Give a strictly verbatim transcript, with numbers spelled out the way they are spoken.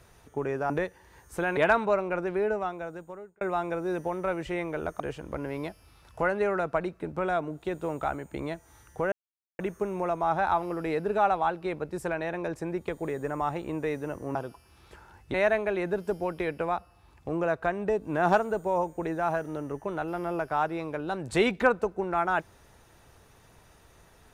கூடியதாண்டு சில இடம் போறங்கிறது, வீடு வாங்குறது, பொருட்கள் வாங்குறது, இது போன்ற விஷயங்களில் கான்சன்ட்ரேஷன் பண்ணுவீங்க. குழந்தையோட படிப்பில் முக்கியத்துவம் காமிப்பீங்க. குழந்தை படிப்பின் மூலமாக அவங்களுடைய எதிர்கால வாழ்க்கையை பற்றி சில நேரங்கள் சிந்திக்கக்கூடிய தினமாக இன்றைய தினம் உணா இருக்கும். நேரங்கள் எதிர்த்து போட்டியிட்டுவா உங்களை கண்டு நகர்ந்து போகக்கூடியதாக இருந்துருக்கும். நல்ல நல்ல காரியங்கள்லாம் ஜெயிக்கிறதுக்குண்டான